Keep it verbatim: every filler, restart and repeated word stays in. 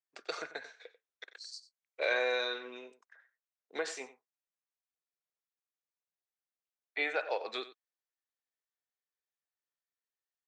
Ahm, mas sim, exa oh, do